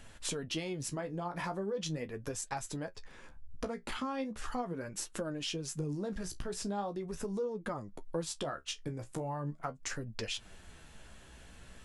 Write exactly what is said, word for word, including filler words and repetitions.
Sir James might not have originated this estimate, but a kind providence furnishes the limpest personality with a little gunk or starch in the form of tradition.